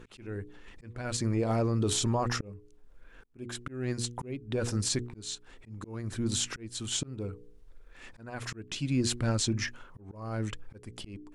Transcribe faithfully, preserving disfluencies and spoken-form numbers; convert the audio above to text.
in passing the island of Sumatra, but experienced great death and sickness in going through the Straits of Sunda, and after a tedious passage arrived at the Cape